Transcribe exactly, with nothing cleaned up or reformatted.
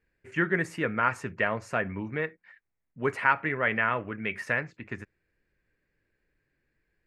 if you're going to see a massive downside movement, what's happening right now would make sense because